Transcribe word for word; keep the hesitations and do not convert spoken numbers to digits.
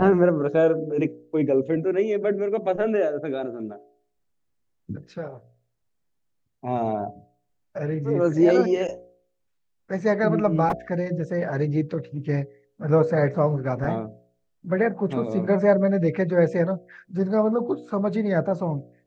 यार मेरा खैर मेरी कोई गर्लफ्रेंड तो नहीं है, बट मेरे को पसंद है यार ऐसा गाना सुनना। अच्छा। हाँ। तो अरिजीत बस यार, यही है। वैसे अगर मतलब हम्म, बात करें, जैसे अरिजीत तो ठीक है, मतलब सैड सॉन्ग गाता है। हाँ बट यार कुछ कुछ हाँ सिंगर्स यार मैंने देखे जो ऐसे है ना, जिनका मतलब कुछ समझ ही नहीं आता सॉन्ग।